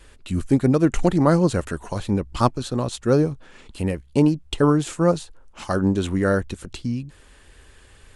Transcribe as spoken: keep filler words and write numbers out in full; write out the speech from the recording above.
Do you think another twenty miles after crossing the Pampas in Australia can have any terrors for us, hardened as we are to fatigue?